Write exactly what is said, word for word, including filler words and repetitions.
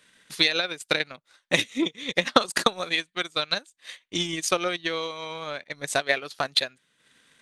Fui a la de estreno. Éramos como diez personas y solo yo, eh, me sabía los fan chants.